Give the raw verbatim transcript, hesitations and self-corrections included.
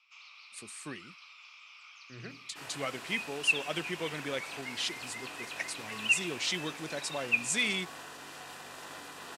for free mm-hmm. to, to other people. So other people are going to be like, holy shit, he's worked with X, Y, and Z, or she worked with X, Y, and Z.